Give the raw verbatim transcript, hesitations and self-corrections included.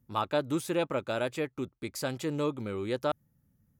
म्हाका दुसऱ्या प्रकाराचे टूथपिक्सांचे नग मेळूं येता?